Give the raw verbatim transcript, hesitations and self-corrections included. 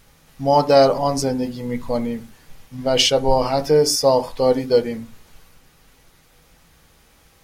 ما در آن زندگی می کنیم و شباهت ساختاری داریم.